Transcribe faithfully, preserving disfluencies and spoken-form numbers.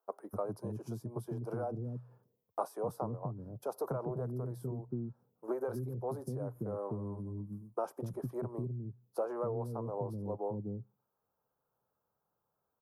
Napríklad je to niečo, čo si musíš držať asi osamelo. Častokrát ľudia, ktorí sú v líderských pozíciách na špičke firmy, zažívajú osamelosť, lebo